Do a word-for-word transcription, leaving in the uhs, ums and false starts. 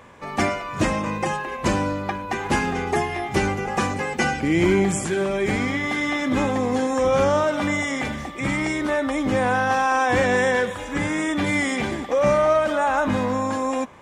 Η ζωή μου όλη είναι μια ευθύνη, όλα μου